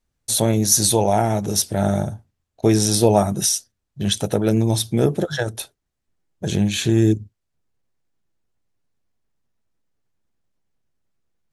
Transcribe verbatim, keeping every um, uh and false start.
ações isoladas para coisas isoladas. A gente está trabalhando no nosso primeiro projeto. A gente